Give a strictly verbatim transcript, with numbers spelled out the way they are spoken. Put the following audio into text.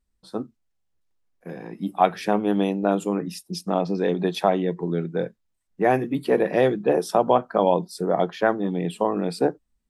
Ee, akşam yemeğinden sonra istisnasız evde çay yapılırdı. Yani bir kere evde sabah kahvaltısı ve akşam yemeği sonrası